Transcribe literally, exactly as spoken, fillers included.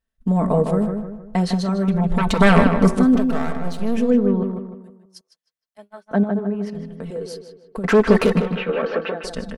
Moreover, as has already been pointed out, the thunder god was usually ruled, and thus another reason for his quadruplicate nature was suggested.